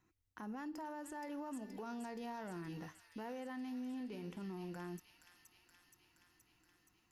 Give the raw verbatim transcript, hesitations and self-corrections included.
Abantu abazaalibwa mu ggwanga lya Rwanda babeera n'ennyindo entono nga